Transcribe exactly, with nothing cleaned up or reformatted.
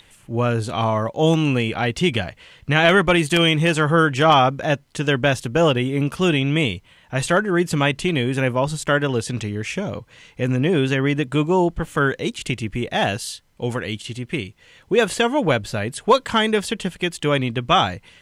was our only I T guy. Now everybody's doing his or her job at to their best ability, including me. I started to read some I T news, and I've also started to listen to your show. In the news, I read that Google will prefer H T T P S over H T T P. We have several websites. What kind of certificates do I need to buy?